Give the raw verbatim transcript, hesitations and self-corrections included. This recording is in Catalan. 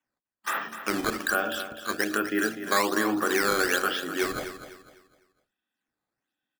En tot cas, aquest retir va obrir un període de guerra civil.